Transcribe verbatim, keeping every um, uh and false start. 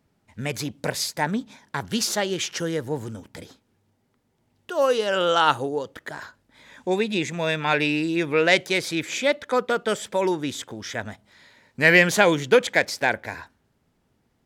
Medzi prstami a vysaješ, čo je vo vnútri. To je lahôdka. Uvidíš, môj malý, v lete si všetko toto spolu vyskúšame. Neviem sa už dočkať, starka.